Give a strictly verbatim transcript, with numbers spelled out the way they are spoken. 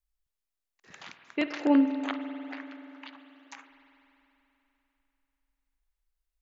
Петкун.